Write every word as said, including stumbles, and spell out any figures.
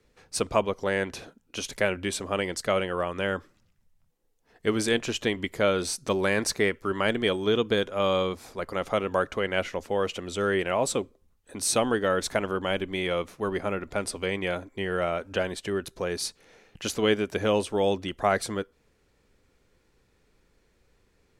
some public land just to kind of do some hunting and scouting around there. It was interesting because the landscape reminded me a little bit of like when I've hunted Mark Twain National Forest in Missouri, and it also, in some regards, kind of reminded me of where we hunted in Pennsylvania near uh, Johnny Stewart's place. Just the way that the hills rolled, the approximate